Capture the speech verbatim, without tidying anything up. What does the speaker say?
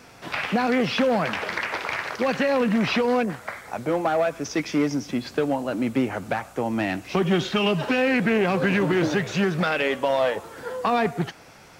Now here's Sean. What's ailing you, Sean? I've been with my wife for six years and she still won't let me be her backdoor man. But you're still a baby. How could you be a six years married boy? All right,